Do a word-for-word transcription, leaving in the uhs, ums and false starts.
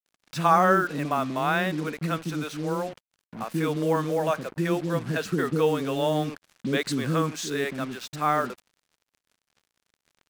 tired in my mind when it comes to this world. I feel more and more like a pilgrim as we're going along. It makes me homesick. I'm just tired of